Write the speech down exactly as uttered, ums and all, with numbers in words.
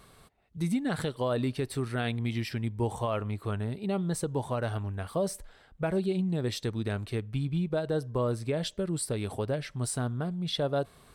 دیدی نخ قالی که تو رنگ میجوشونی بخار میکنه؟ اینم مثل بخار همون نخاست. برای این نوشته بودم که بیبی بعد از بازگشت به روستای خودش مصمم میشود